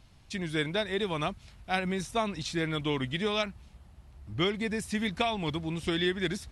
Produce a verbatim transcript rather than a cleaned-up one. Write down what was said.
Çin üzerinden Erivan'a, Ermenistan içlerine doğru gidiyorlar. Bölgede sivil kalmadı, bunu söyleyebiliriz.